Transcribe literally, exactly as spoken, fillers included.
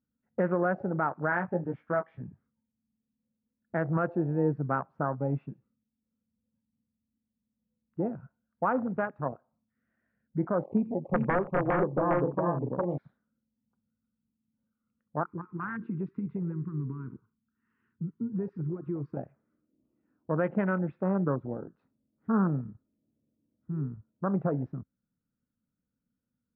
is a lesson about wrath and destruction as much as it is about salvation. Yeah. Why isn't that taught? Because people pervert the word of God to find the cross. Why, why aren't you just teaching them from the Bible? This is what you'll say. Well, they can't understand those words. Hmm. Hmm. Let me tell you something.